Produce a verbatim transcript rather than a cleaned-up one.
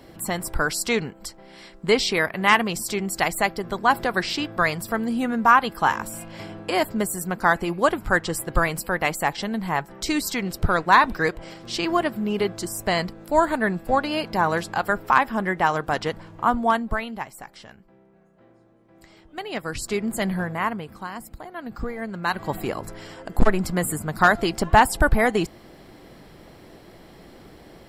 cents per student. This year, anatomy students dissected the leftover sheep brains from the human body class. If Missus McCarthy would have purchased the brains for dissection and have two students per lab group, she would have needed to spend four hundred forty-eight dollars of her five hundred dollar budget on one brain dissection. Many of her students in her anatomy class plan on a career in the medical field. According to Missus McCarthy, to best prepare these